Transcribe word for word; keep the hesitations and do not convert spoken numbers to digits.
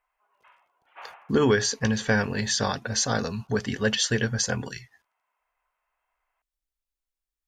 Lewis and his family sought asylum with the Legislative Assembly.